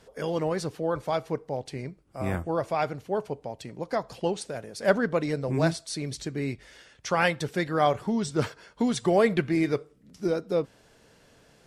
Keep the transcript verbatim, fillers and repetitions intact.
Illinois is a four and five football team. Uh, yeah. We're a five and four football team. Look how close that is. Everybody in the mm-hmm. West seems to be trying to figure out who's the who's going to be the the, the